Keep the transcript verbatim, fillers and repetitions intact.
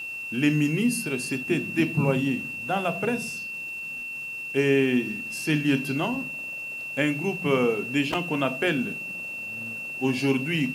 les ministres s'étaient déployés dans la presse et ces lieutenants, un groupe de gens qu'on appelle aujourd'hui